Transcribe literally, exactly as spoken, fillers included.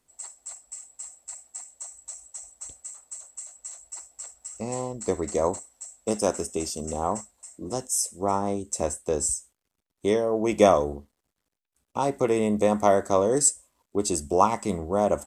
And there we go. It's at the station now. Let's ride test this. Here we go. I put it in vampire colors, which is black and red, of